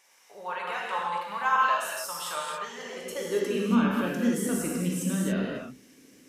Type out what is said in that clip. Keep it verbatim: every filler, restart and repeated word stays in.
Åriga Dominic Morales som kört bil i tio timmar för att visa sitt missnöje.